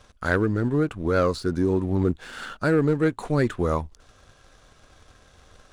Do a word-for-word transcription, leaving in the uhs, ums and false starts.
"I remember it well," said the old woman. "I remember it quite well."